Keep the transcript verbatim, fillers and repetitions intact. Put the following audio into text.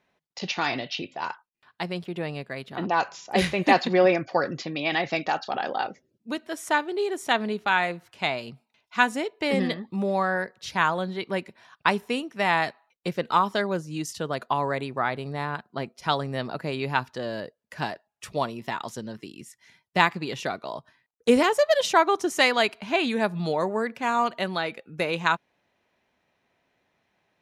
to try and achieve that. I think you're doing a great job. And that's, I think that's really important to me. And I think that's what I love. With the seventy to seventy-five K, has it been mm-hmm. more challenging? Like, I think that if an author was used to like already writing that, like telling them, okay, you have to cut twenty thousand of these, that could be a struggle. It hasn't been a struggle to say like, hey, you have more word count and like they have